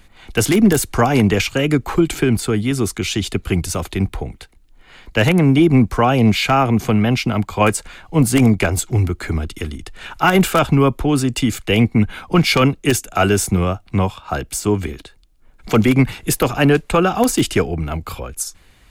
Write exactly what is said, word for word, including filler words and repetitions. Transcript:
Das Leben des Brian, der schräge Kultfilm zur Jesusgeschichte, bringt es auf den Punkt. Da hängen neben Brian Scharen von Menschen am Kreuz und singen ganz unbekümmert ihr Lied. Einfach nur positiv denken und schon ist alles nur noch halb so wild. Von wegen ist doch eine tolle Aussicht hier oben am Kreuz.